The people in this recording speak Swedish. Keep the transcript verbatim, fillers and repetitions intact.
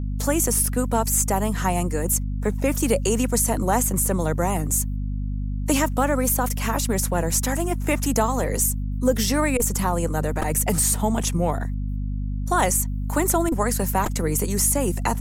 Place a scoop-up stunning high-end goods for fifty to eighty percent less than similar brands. They have buttery soft cashmere sweaters starting at fifty dollars, luxurious Italian leather bags, and so much more. Plus, Quince only works with factories that use safe, ethical